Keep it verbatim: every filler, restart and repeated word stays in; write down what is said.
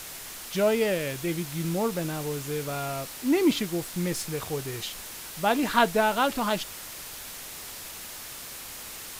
جای دیوید گیلمور بنوازه و نمیشه گفت مثل خودش، ولی حداقل تا هشت